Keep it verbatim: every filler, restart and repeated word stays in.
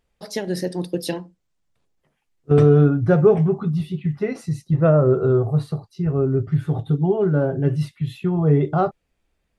sortir de cet entretien? Euh, d'abord, beaucoup de difficultés, c'est ce qui va euh, ressortir le plus fortement. La, la discussion est âpre.